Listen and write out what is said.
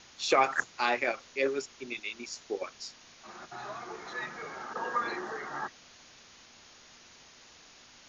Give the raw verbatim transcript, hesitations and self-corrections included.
shots I have ever seen in any sport.